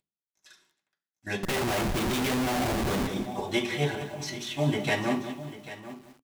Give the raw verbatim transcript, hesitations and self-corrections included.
Le terme a été également employé pour décrire la conception des canons.